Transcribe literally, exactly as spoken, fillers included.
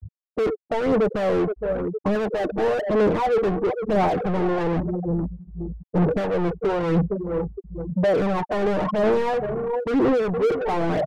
It's funny because I was like, well, I mean, I was just get to that because I'm running and telling the story. But when I found out how I was, we were a good part.